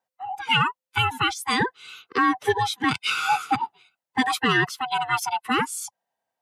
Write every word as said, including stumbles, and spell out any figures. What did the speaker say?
Yeah, they're fresh though. Uh, published by, published by Oxford University Press.